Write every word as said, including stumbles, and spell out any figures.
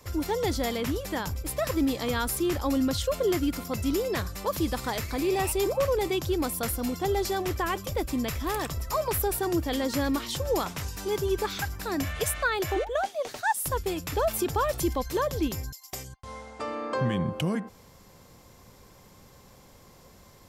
مثلجة لذيذة. استخدمي أي عصير أو المشروب الذي تفضلينه، وفي دقائق قليلة سيكون لديك مصاصة مثلجة متعددة النكهات أو مصاصة مثلجة محشوة لذيذة حقاً. اصنعي البوبلولي الخاصة بك. دولسي بارتي بوبلولي من توي.